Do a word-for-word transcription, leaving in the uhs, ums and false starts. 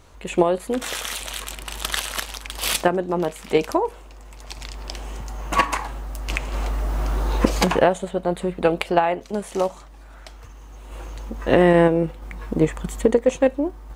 geschmolzen. Damit machen wir jetzt die Deko. Als erstes wird natürlich wieder ein kleines Loch ähm, in die Spritztüte geschnitten.